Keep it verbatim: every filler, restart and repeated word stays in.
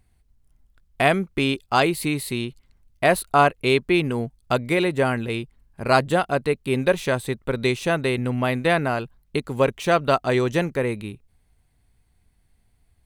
MPICC SRAP ਨੂੰ ਅੱਗੇ ਲਿਜਾਣ ਲਈ ਰਾਜਾਂ ਅਤੇ ਕੇਂਦਰ ਸ਼ਾਸਿਤ ਪ੍ਰਦੇਸ਼ਾਂ ਦੇ ਨੁਮਾਇੰਦਿਆਂ ਨਾਲ ਇੱਕ ਵਰਕਸ਼ਾਪ ਦਾ ਆਯੋਜਨ ਕਰੇਗੀ।